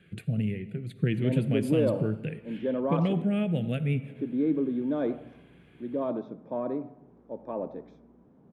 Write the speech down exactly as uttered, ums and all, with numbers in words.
twenty-eighth. It was crazy, which is my son's birthday. But no problem. Let me... to be able to unite regardless of party or politics.